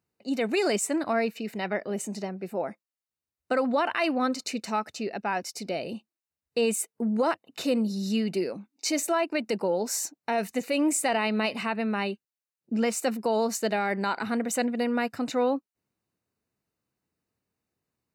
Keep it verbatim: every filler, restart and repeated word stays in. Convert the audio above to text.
either re-listen or if you've never listened to them before. But what I want to talk to you about today is what can you do? Just like with the goals, of the things that I might have in my list of goals that are not one hundred percent within my control.